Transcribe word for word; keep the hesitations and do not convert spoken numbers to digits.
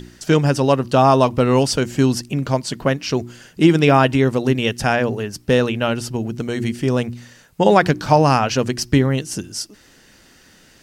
This film has a lot of dialogue, but it also feels inconsequential. Even the idea of a linear tale is barely noticeable, with the movie feeling more like a collage of experiences.